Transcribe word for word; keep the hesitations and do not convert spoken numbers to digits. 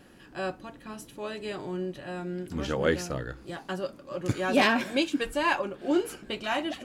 äh, Podcast-Folge. Und, ähm, muss ich auch euch sagen. Ja, also, oder, ja, ja. Also mich speziell und uns begleitest